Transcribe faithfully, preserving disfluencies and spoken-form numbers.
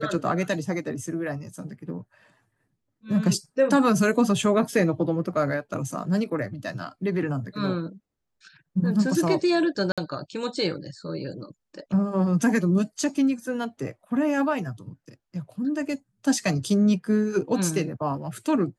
かちょっと上げたり下げたりするぐらいのやつなんだけど、なんか、うん、多分それこそ小学生の子供とかがやったらさ、何これみたいなレベルなんだけど。うん、続けてやるとなんか気持ちいいよね、そういうのって。うん、だけどむっちゃ筋肉痛になって、これやばいなと思って。いや、こんだけ確かに筋肉落ちてれば、うん、まあ、太る